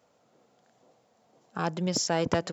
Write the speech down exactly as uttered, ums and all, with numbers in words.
адме сайт